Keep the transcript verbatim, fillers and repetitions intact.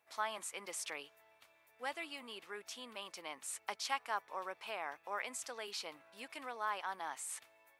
appliance industry. Whether you need routine maintenance, a checkup or repair, or installation, you can rely on us.